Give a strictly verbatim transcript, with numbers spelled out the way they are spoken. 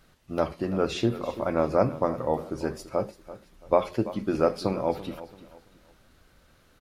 Nachdem das Schiff auf einer Sandbank aufgesetzt hat, wartet die Besatzung auf die